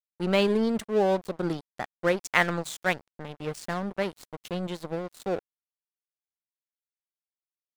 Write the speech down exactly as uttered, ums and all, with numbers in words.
We may lean towards a belief that great animal strength may be a sound base for changes of all sorts.